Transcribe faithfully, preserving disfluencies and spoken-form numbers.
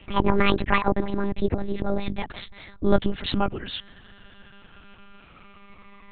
I had no mind to cry openly among the people of these lowland depths, looking for smugglers.